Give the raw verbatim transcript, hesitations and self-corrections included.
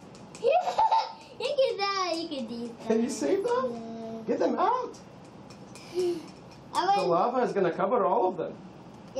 You can uh, you can do that. Can you save them? Yeah. Get them out. The lava is going to cover all of them.